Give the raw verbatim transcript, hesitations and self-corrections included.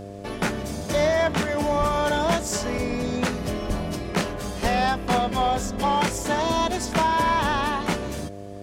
Everyone I see, half of us are satisfied.